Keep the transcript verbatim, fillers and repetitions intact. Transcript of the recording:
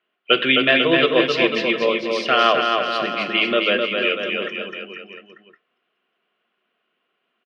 Rydw i'n meddwl dy fod ti fod yn sâl os nid ddim yfed i fi.